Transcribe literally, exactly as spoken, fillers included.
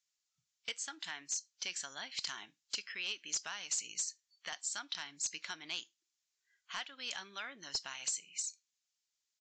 It sometimes takes a lifetime to create these biases that sometimes become innate. How do we unlearn those biases?